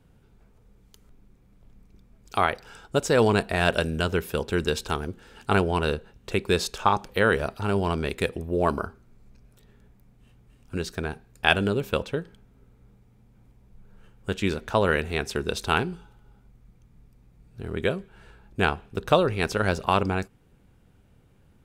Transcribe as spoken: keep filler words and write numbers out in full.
All right, let's say I want to add another filter this time, and I want to take this top area and I want to make it warmer. I'm just going to add another filter. Let's use a color enhancer this time. There we go. Now, the color enhancer has automatic